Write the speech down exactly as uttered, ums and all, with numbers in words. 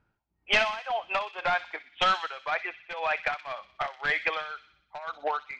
You know, I don't know that I'm conservative. I just feel like I'm a, a regular, hard-working